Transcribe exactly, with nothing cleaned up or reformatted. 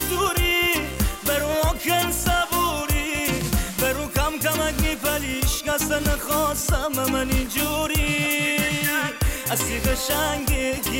دوری برو کن صبوری برو کم کمک میپلیش کسته نخواستم من اینجوری اصلی قشنگی